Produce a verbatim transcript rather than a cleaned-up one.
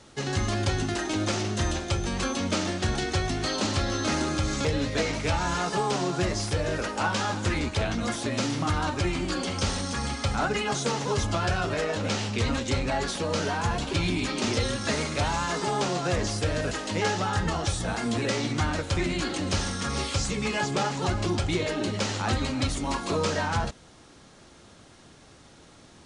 El pecado de ser africanos en Madrid. Abrí los ojos para ver que no llega el sol aquí. El pecado de ser ébano, sangre y marfil. Si miras bajo tu piel hay un mismo corazón.